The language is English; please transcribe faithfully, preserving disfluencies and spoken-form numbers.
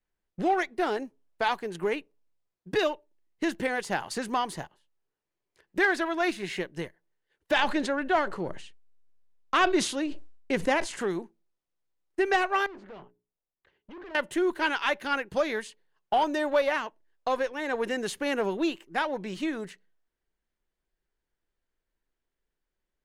Warwick Dunn, Falcon's great, built his parents' house, his mom's house. There is a relationship there. Falcons are a dark horse. Obviously, if that's true, then Matt Ryan's gone. You can have two kind of iconic players on their way out of Atlanta within the span of a week. That would be huge.